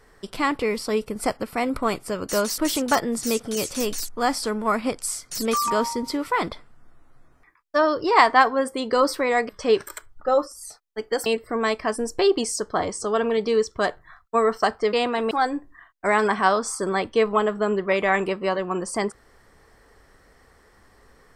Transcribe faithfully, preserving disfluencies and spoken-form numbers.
counter so you can set the friend points of a ghost, pushing buttons making it take less or more hits to make the ghost into a friend. So yeah, that was the Ghost Radar tape ghosts like this made for my cousin's babies to play. So what I'm going to do is put more reflective game. I made one around the house and like give one of them the radar and give the other one the sense.